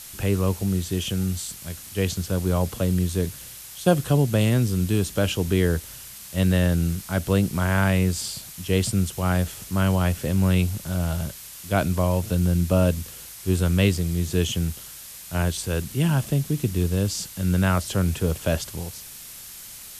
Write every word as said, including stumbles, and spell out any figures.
pay local musicians. Like Jason said, we all play music. Just have a couple bands and do a special beer. And then I blinked my eyes. Jason's wife, my wife, Emily, uh, got involved. And then Bud, who's an amazing musician, I uh, said, yeah, I think we could do this. And then now it's turned into a festival.